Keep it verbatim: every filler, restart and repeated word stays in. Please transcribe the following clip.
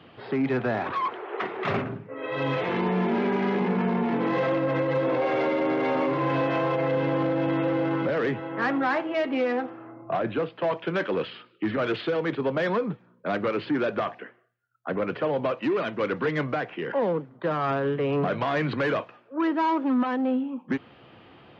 See to that. Mary? I'm right here, dear. I just talked to Nicholas. He's going to sail me to the mainland, and I'm going to see that doctor. I'm going to tell him about you, and I'm going to bring him back here. Oh, darling. My mind's made up. Without money? Be-